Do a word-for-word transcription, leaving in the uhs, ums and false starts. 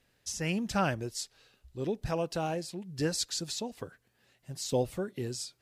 Same time, it's little pelletized little discs of sulfur. And sulfur is